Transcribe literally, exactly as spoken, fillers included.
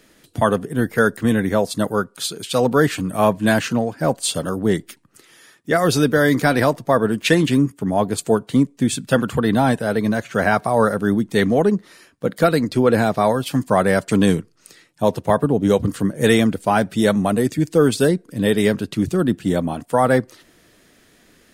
part of InterCare Community Health Network's celebration of National Health Center Week. The hours of the Berrien County Health Department are changing from August fourteenth through September twenty-ninth, adding an extra half hour every weekday morning, but cutting two and a half hours from Friday afternoon. Health Department will be open from eight a.m. to five p.m. Monday through Thursday and eight a.m. to two thirty p.m. on Friday.